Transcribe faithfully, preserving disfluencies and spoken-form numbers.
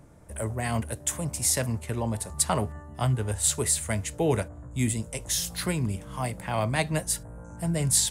around a twenty-seven kilometer tunnel under the Swiss-French border using extremely high power magnets, and then